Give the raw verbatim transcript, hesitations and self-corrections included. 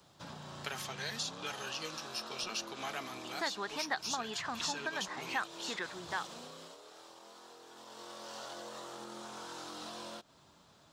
在昨天的贸易畅通分论坛上，记者注意到，